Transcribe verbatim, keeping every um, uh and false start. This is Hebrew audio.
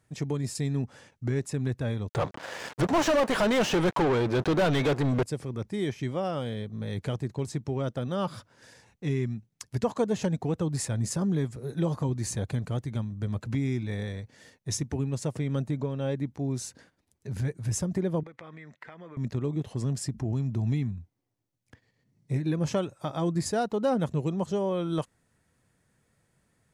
שבו ניסינו בעצם לתעל אותם. וכמו שאמרתי לך, אני יושב וקורא את זה, אתה יודע, אני הגעתי מבית ספר דתי, ישיבה, הכרתי את כל סיפורי התנ"ך, ותוך כדי שאני קורא את האודיסאה, אני שם לב, לא רק האודיסאה, כן, קראתי גם במקביל, סיפורים נוספים, אנטיגונה, אדיפוס, ו- ושמתי לב הרבה פעמים כמה במיתולוגיות חוזרים סיפורים דומים. למשל, האודיסאה, אתה יודע, אנחנו יכולים לחשוב...